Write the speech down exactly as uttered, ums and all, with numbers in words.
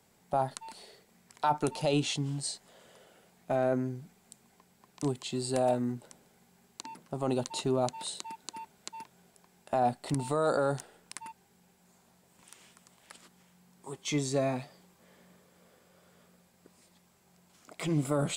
back applications, um, which is um, I've only got two apps. Uh, Converter, which is uh, convert